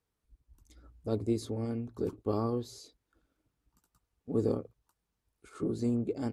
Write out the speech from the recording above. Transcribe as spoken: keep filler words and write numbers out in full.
like this one. Click browse without choosing an